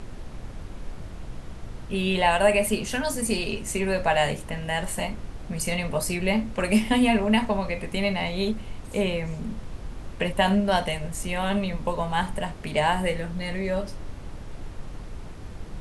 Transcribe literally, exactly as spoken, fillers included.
Y la verdad que sí, yo no sé si sirve para distenderse, Misión Imposible, porque hay algunas como que te tienen ahí eh, prestando atención y un poco más transpiradas de los nervios.